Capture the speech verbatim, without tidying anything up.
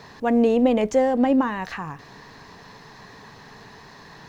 วันนี้เมเนเจอร์ไม่มาค่ะ